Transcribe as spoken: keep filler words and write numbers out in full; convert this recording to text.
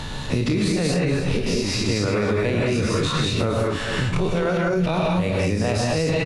They do say that pixies, you know, when they put their own bark eggs in their stead.